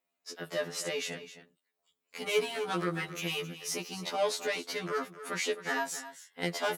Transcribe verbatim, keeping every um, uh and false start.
of devastation. Canadian lumbermen came, seeking tall, straight timber for shipmasts and tough